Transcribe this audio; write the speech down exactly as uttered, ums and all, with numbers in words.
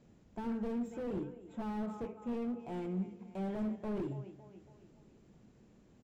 Tan Beng-Swee, Chau Sik-Ting and Alan Oei.